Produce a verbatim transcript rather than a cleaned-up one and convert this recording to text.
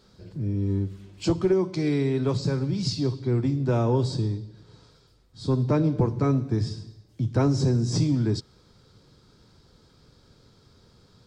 Eh, yo creo que los servicios que brinda O C E son tan importantes y tan sensibles